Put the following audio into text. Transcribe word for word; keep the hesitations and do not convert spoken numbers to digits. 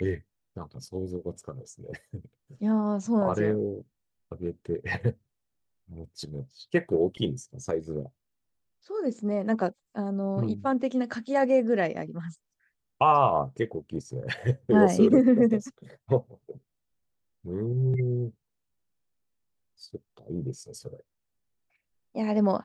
え、なんか想像がつかないですね。いやー、そうなんですよ。あれをあげて、もちもち。結構大きいんですか、サイズは。そうですね。なんか、あの、一うん。般的なかき揚げぐらいあります。ああ、結構大きいですね。予はい。想より大きかったですけど。うーん、そっか、いいですね、それ。いやー、でも、